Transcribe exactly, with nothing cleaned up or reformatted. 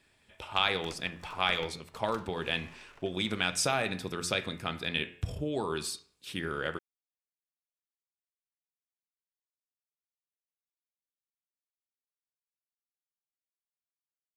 piles and piles of cardboard, and we'll leave them outside until the recycling comes, and it pours here every